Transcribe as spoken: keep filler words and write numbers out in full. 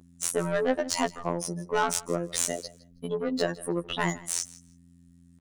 There were eleven tadpoles in the glass globe set, in a window full of plants.